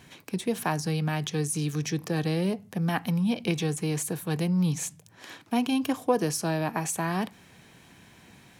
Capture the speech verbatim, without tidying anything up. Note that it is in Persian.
که توی فضای مجازی وجود داره به معنی اجازه استفاده نیست، مگه اینکه خود صاحب اثر